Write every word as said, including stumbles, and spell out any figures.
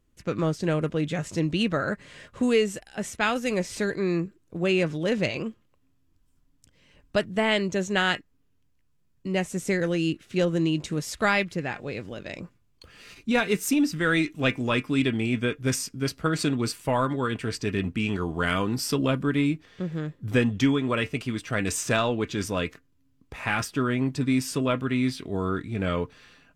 but most notably Justin Bieber, who is espousing a certain way of living, but then does not necessarily feel the need to ascribe to that way of living. Yeah, it seems very like likely to me that this this person was far more interested in being around celebrity mm-hmm. than doing what I think he was trying to sell, which is like pastoring to these celebrities or, you know,